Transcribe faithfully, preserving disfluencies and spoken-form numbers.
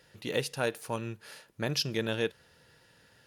die Echtheit von Menschen generiert.